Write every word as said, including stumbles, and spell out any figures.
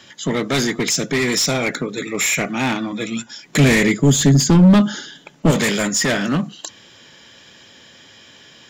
sulla base di quel sapere sacro dello sciamano, del clericus, insomma, o dell'anziano,